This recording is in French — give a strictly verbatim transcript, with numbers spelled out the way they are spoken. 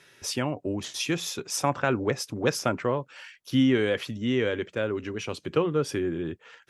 au C I U S Central West, West Central, qui est euh, affilié à l'hôpital au Jewish Hospital. Là, c'est